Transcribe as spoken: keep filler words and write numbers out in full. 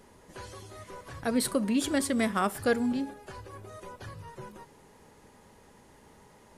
अब इसको बीच में से मैं हाफ करूंगी।